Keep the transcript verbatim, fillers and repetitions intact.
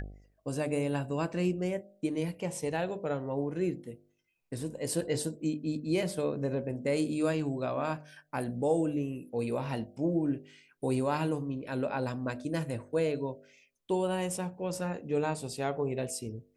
O sea que de las dos a tres y media tienes que hacer algo para no aburrirte. Eso, eso, eso, y, y, y eso, de repente ahí ibas y jugabas al bowling, o ibas al pool, o ibas a, los, mini- a, lo- a las máquinas de juego. Todas esas cosas yo las asociaba con ir al cine.